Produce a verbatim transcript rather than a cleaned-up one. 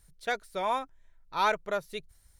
शिक्षक सँ आर प्रशिक्षक।